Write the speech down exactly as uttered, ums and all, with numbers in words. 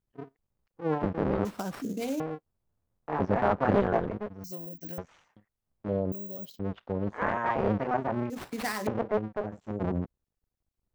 Eu não faço bem. Você tava falando dos outros. Eu não gosto muito de conversar. Ah, eu tenho umas amigas que já ligam assim.